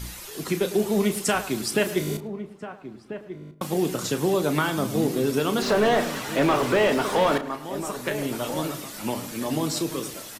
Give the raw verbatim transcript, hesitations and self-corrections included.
הוא נפצע כאילו, סטפלי, הוא נפצע כאילו, סטפלי, עברו, תחשבו רגע מה הם עברו, זה לא משנה, הם הרבה, נכון, הם המון שחקנים, הם המון סופרסטאר.